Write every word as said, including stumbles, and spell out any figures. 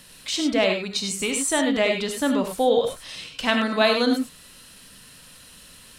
Election Day, which is this Saturday, December fourth. Cameron Whalen